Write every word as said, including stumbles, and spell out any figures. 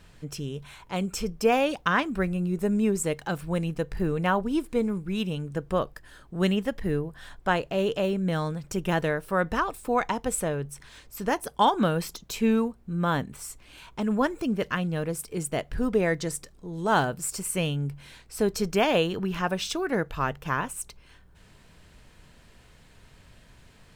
And today I'm bringing you the music of Winnie the Pooh. Now, we've been reading the book Winnie the Pooh by A A Milne together for about four episodes, so that's almost two months. And one thing that I noticed is that Pooh Bear just loves to sing. So today we have a shorter podcast.